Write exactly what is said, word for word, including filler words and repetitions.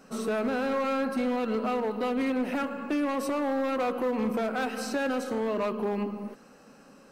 السماوات والأرض بالحق وصوركم فأحسن صوركم